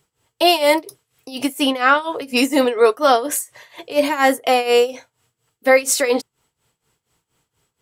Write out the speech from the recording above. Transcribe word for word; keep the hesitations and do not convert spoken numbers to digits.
And you can see now, if you zoom in real close, it has a very strange